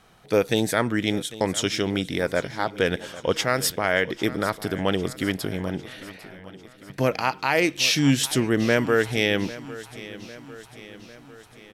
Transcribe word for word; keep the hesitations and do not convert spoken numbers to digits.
the things I'm reading on social media that happened or transpired even after the money was given to him. And but I, I choose to remember him